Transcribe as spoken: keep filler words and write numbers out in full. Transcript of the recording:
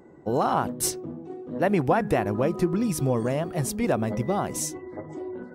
A lot. Let me wipe that away to release more RAM and speed up my device.